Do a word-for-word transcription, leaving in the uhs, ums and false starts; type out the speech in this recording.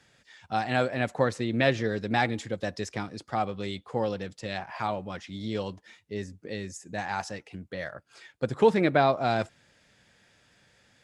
Uh, and, and of course, the measure, the magnitude of that discount is probably correlative to how much yield is, is that asset can bear. But the cool thing about uh,